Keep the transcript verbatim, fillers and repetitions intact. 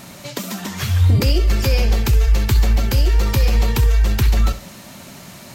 D J